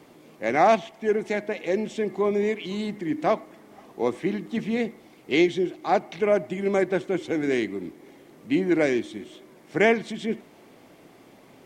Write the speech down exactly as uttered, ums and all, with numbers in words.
En allt eru þetta ensenkonir ítri tákn og fylgifé einsins allra dýrmætasta sem við eigum, lýðræðisins, frelsisins